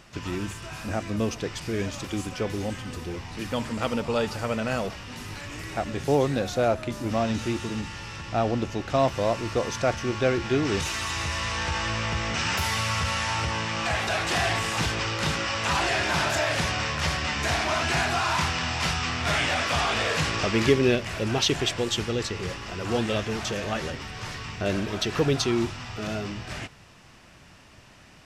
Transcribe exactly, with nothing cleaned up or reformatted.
Interviewed and have the most experience to do the job we want them to do. So you've gone from having a blade to having an L. Happened before, hasn't it? So I keep reminding people in our wonderful car park we've got a statue of Derek Dooley. I've been given a, a massive responsibility here, and a one that I don't take lightly. And, and to come into um,